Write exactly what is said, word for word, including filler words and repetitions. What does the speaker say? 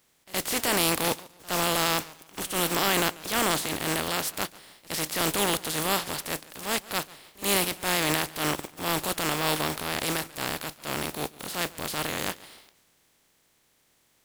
Et sitä niinku tavallaan, musta tuntuu, että mä aina janosin ennen lasta. Ja sit se on tullut tosi vahvasti, että vaikka niinäkin päivinä, että on vaan kotona vauvankaan ja imettää ja katsoo niinku saippuasarjoja,